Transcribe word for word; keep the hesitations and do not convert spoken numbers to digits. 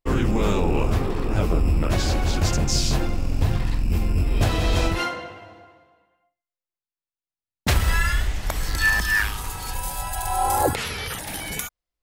Very well. Have a nice existence.